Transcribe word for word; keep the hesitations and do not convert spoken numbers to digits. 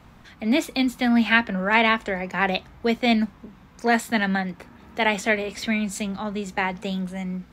And this instantly happened right after I got it, within less than a month that I started experiencing all these bad things. And